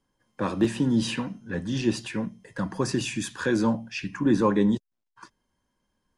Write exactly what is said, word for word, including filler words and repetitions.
Par définition, la digestion est un processus présent chez tous les organismes vivants.